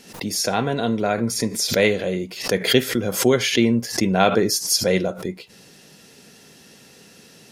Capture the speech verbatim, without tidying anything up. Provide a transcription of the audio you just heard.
Die Samenanlagen sind zweireihig, der Griffel hervorstehend, die Narbe ist zweilappig.